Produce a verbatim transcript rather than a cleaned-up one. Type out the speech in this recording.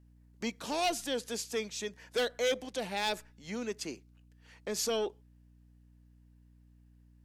Because there's distinction, they're able to have unity. And so